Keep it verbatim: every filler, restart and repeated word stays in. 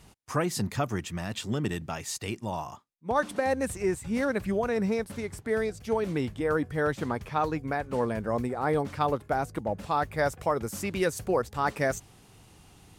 Price and coverage match limited by state law. March Madness is here, and if you want to enhance the experience, join me, Gary Parrish, and my colleague Matt Norlander on the Eye on College Basketball podcast, part of the C B S Sports Podcast